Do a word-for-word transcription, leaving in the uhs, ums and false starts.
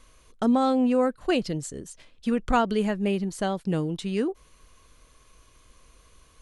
Among your acquaintances, he would probably have made himself known to you?